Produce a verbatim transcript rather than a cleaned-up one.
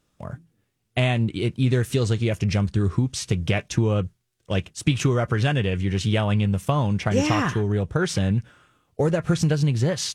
more. And it either feels like you have to jump through hoops to get to a, like, speak to a representative. You're just yelling in the phone, trying yeah. to talk to a real person, or that person doesn't exist.